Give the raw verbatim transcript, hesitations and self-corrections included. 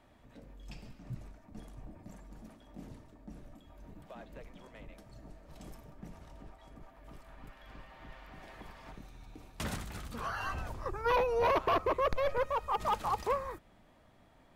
Five seconds remaining. No!